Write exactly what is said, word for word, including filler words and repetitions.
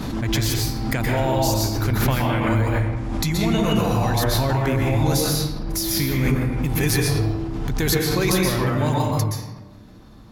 I just got lost and couldn't find my way. Do you want to know the hardest part of being homeless? It's feeling invisible. But there's a place where I'm welcomed.